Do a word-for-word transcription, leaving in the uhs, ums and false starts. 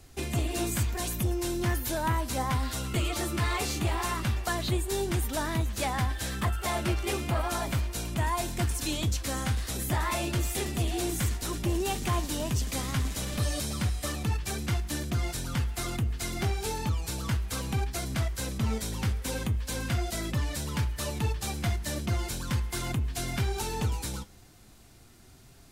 Здесь прости меня, злая, ты же знаешь, я по жизни не злая. Оставить любовь, тай как свечка, зай, не сердись, купи мне колечко.